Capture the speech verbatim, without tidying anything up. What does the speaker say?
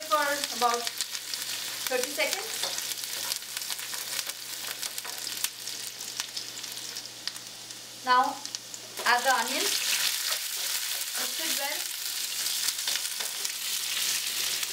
for about thirty seconds. Now add the onions, mix it well.